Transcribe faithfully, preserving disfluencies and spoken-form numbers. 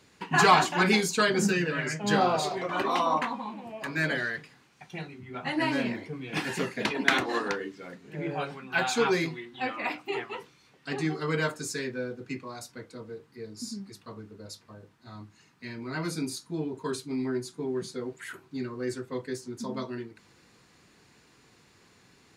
Josh, what he was trying to say there is Josh. Oh. And then Eric. I can't leave you out. And then, and then Eric. Come here. It's okay. In that order, exactly. Give me a hug when Actually, we, you know, okay. I do. I would have to say the the people aspect of it is mm-hmm. is probably the best part. Um, and when I was in school, of course, when we're in school, we're so you know laser focused, and it's all about learning.